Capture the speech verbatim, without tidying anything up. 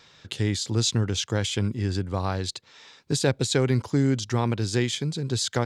In case listener discretion is advised. This episode includes dramatizations and discussion